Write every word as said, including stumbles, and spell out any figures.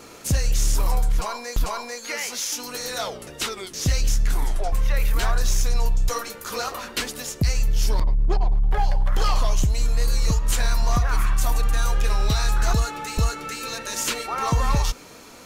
Take some. My niggas, my niggas will shoot it out until the chase come. Now this ain't no thirty club, bitch, this eight drum. Cost me, nigga, your time up. If you talk it down, get a line. Blood D, blood D, let that shit blow.